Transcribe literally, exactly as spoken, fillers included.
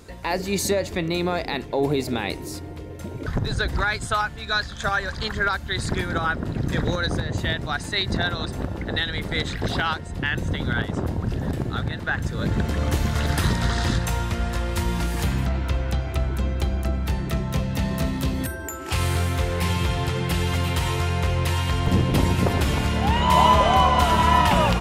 as you search for Nemo and all his mates. This is a great site for you guys to try your introductory scuba dive in waters that are shared by sea turtles, anemone fish, sharks and stingrays. I'm getting back to it.